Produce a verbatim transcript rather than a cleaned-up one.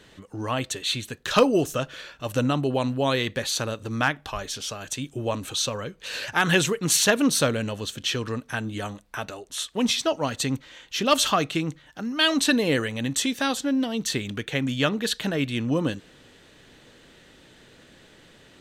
writer. She's the co-author of the number one Y A bestseller The Magpie Society, One for Sorrow, and has written seven solo novels for children and young adults. When she's not writing, she loves hiking and mountaineering, and in two thousand nineteen became the youngest Canadian woman